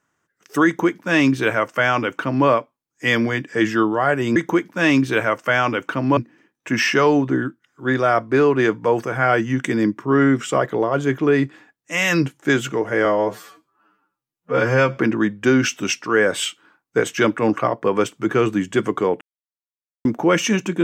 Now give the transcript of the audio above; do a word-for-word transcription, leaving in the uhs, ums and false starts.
Three quick things that I have found have come up, and when, as you're writing, three quick things that I have found have come up to show the reliability of both how you can improve psychologically and physical health by helping to reduce the stress that's jumped on top of us because of these difficulties. Some questions to